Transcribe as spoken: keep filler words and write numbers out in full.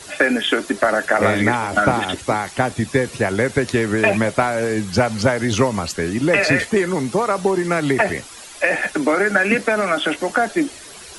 φαίνεσαι ότι παρακαλάς. Ε, να, αυτά, αυτά, κάτι τέτοια λέτε και ε, μετά τζαμζαριζόμαστε. Οι λέξεις ε, φτύνουν, τώρα μπορεί να λείπει. Ε, ε, μπορεί να λείπει, αλλά να σας πω κάτι.